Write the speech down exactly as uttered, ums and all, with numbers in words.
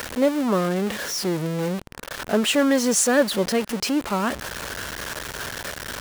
Never mind, soothingly. I'm sure Missus Sudds will take the teapot.